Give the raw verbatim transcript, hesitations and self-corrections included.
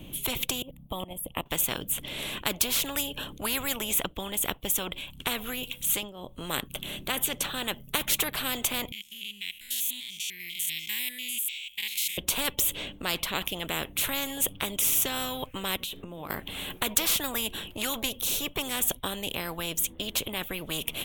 fifty bonus episodes. Additionally, we release a bonus episode every single month. That's a ton of extra content, tips, my talking about trends, and so much more. Additionally, you'll be keeping us on the airwaves each and every week